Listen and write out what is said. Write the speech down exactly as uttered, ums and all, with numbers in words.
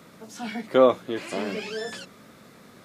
I'm sorry. Cool, you're fine.